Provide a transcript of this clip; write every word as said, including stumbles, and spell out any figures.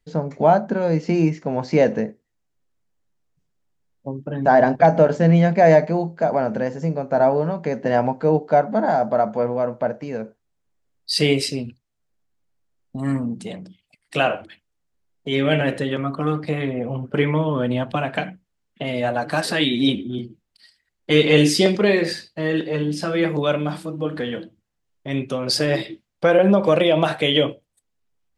son cuatro y sí, como siete. O sea, comprendo. eran catorce niños que había que buscar, bueno, trece sin contar a uno que teníamos que buscar para, para poder jugar un partido. Sí, sí, mm, entiendo. Claro. Y bueno, este, yo me acuerdo que un primo venía para acá, eh, a la casa, y, y- y, eh, él siempre es, él, él sabía jugar más fútbol que yo. Entonces, pero él no corría más que yo.